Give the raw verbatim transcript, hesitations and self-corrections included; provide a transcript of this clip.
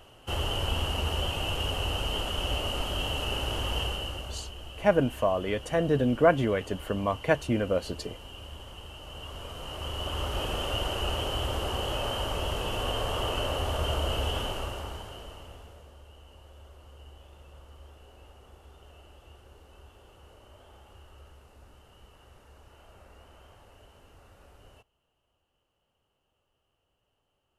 Kevin Farley attended and graduated from Marquette University.